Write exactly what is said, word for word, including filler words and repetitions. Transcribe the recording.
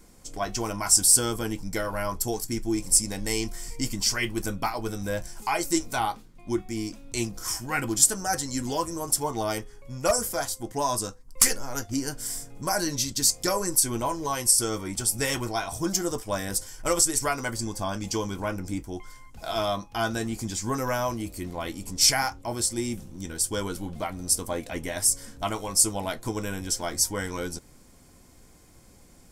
like join a massive server and you can go around, talk to people, you can see their name, you can trade with them, battle with them there. I think that would be incredible. Just imagine you logging onto online, no Festival Plaza, get out of here. Imagine you just go into an online server, you're just there with like a hundred other players, and obviously it's random every single time, you join with random people, um, and then you can just run around, you can like, you can chat, obviously, you know, swear words will be banned and stuff, I, I guess. I don't want someone like coming in and just like swearing loads.